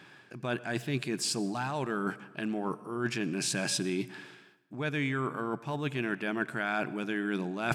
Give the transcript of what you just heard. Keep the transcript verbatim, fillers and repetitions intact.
but I think it's a louder and more urgent necessity. Whether you're a Republican or Democrat, whether you're the left